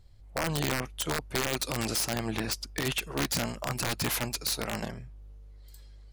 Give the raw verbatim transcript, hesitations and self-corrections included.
One year, two appeared on the same list, each written under a different pseudonym.